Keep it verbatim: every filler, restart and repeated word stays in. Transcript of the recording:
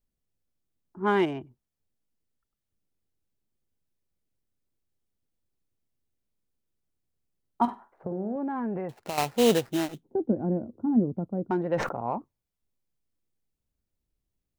はい。あ、そうなんですか。そうですね。ちょっとあれ、かなりお高い感じですか？